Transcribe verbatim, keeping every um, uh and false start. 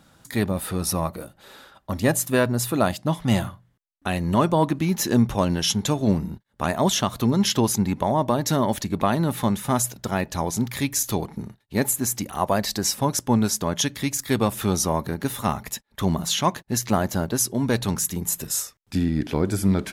Gräberfürsorge. Und jetzt werden es vielleicht noch mehr. Ein Neubaugebiet im polnischen Torun. Bei Ausschachtungen stoßen die Bauarbeiter auf die Gebeine von fast dreitausend Kriegstoten. Jetzt ist die Arbeit des Volksbundes Deutsche Kriegsgräberfürsorge gefragt. Thomas Schock ist Leiter des Umbettungsdienstes. Die Leute sind natürlich